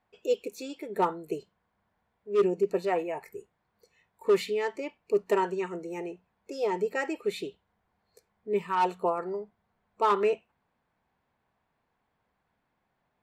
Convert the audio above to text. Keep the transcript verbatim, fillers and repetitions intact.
एक चीक गम दी। वीरू दी भरजाई आखदी, खुशियां ते पुत्रां दियां हुंदियां ने, धीआं दी काहदी खुशी। निहाल कौर नूं भावें